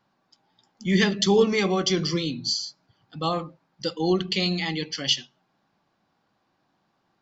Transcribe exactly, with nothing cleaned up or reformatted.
You have told me about your dreams, about the old king and your treasure.